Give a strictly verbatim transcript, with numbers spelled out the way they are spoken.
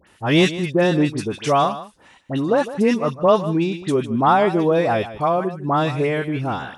I emptied them into the trough and left him above me to admire the way I parted my hair behind.